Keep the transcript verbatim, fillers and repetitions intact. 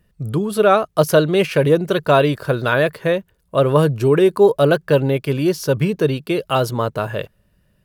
दूसरा असल में षड्यंत्रकारी खलनायक है और वह जोड़े को अलग करने के लिए सभी तरीके आज़माता है।